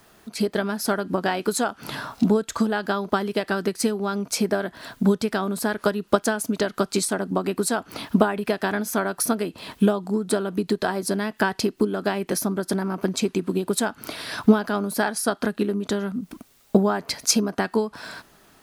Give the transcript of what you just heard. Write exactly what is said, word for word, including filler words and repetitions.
क्षेत्रमा सडक बगाएको छ। भोटखोला गाउँपालिकाका अध्यक्ष वाङ छेदर भोटेका अनुसार करिब पचास मिटर कच्ची सडक बगेको छ। बाढीका कारण सडकसँगै लघु जलविद्युत आयोजना, काठे पुल लगायत संरचनामा पनि क्षति पुगेको छ। उहाँका अनुसार सत्र किलोमिटर वाट क्षमताको